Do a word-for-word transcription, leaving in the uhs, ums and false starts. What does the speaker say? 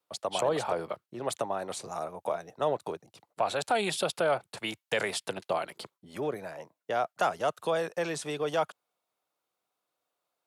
Se on ihan hyvä. Ilmasta mainosta saa koko ajan. No, mutta kuitenkin. Vaseista Instasta ja Twitteristä nyt ainakin. Juuri näin. Ja tämä on jatko edellisviikon jakso.